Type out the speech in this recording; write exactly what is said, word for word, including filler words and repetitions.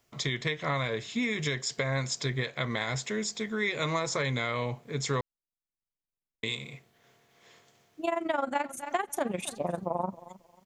to take on a huge expense to get a master's degree unless I know it's really me. Yeah, no, that's that's understandable.